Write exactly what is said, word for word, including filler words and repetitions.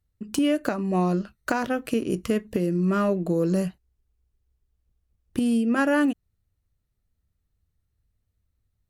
tye ka mol kato ki i te pem ma ogule. Pii ma rangi